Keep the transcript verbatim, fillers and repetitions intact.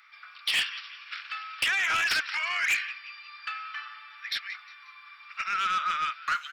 Okay, Heisenberg! Next week.